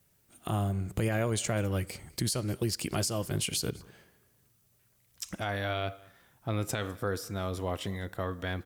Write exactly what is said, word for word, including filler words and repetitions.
Um, but yeah, I always try to like do something to at least keep myself interested. I, uh, I'm the type of person that was watching a cover band